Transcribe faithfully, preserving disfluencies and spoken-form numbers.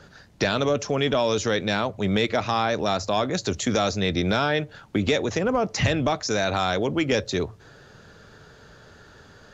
down about twenty dollars right now. We make a high last August of two thousand eighty-nine. We get within about ten bucks of that high. What did we get to?